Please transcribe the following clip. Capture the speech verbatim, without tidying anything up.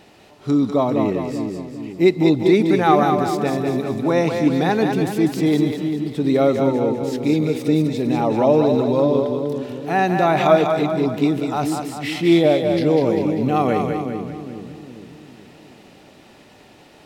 who God is. It will deepen our understanding of where humanity fits in to the overall scheme of things and our role in the world. And I hope it will give us sheer joy knowing